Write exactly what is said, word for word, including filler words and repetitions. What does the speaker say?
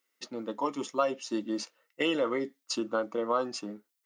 nende kodus Leipzigis. Eile võitsid nad revanši.